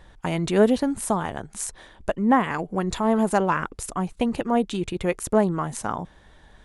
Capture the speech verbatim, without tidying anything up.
I endured it in silence, but now, when time has elapsed, I think it my duty to explain myself.